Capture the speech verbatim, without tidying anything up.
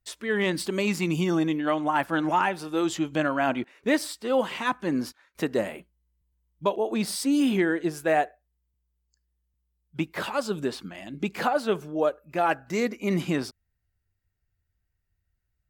experienced amazing healing in your own life or in lives of those who have been around you. This still happens today. But what we see here is that because of this man, because of what God did in his life,